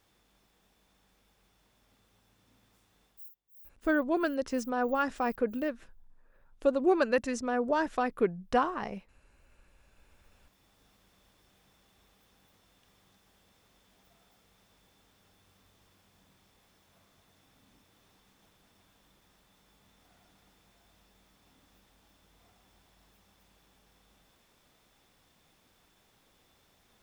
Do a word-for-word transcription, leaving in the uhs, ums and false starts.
For a woman that is my wife I could live. For the woman that is my wife I could die.